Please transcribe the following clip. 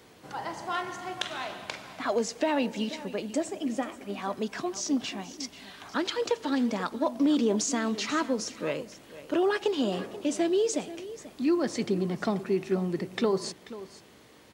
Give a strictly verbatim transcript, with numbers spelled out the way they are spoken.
Right, that's fine, let's take a break. That was very beautiful, but it doesn't exactly help me concentrate. I'm trying to find out what medium sound travels through, but all I can hear is their music. You were sitting in a concrete room with a closed...